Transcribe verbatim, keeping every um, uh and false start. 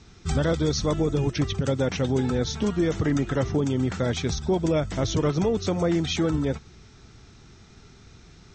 На радыё «Свабода» гучыць перадача «Вольная студыя», пры мікрафоне Міхася Скобла, а суразмоўцам маім сёння